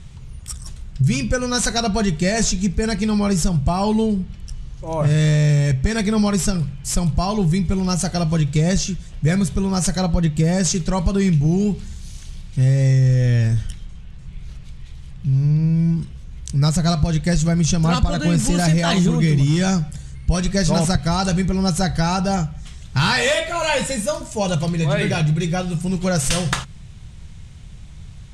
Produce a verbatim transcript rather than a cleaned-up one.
Vim pelo Na Sacada Podcast, que pena que não mora em São Paulo. É, pena que não mora em São, São Paulo. Vim pelo Na Sacada Podcast. Viemos pelo Na Sacada Podcast. Tropa do Imbu. É... Hum, Na Sacada Podcast vai me chamar Tropa para conhecer Imbu, a Real Hamburgueria. Tá Podcast Top. Na Sacada, vim pelo Na Sacada. Aê, caralho, vocês são foda, família. De verdade, obrigado do fundo do coração.